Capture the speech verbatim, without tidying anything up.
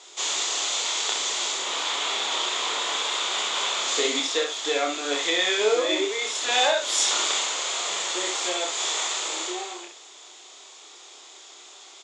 Baby steps down the hill. Baby steps. Big steps.